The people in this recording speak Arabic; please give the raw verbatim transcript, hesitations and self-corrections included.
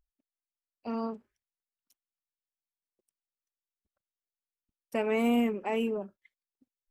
اه. تمام، ايوه.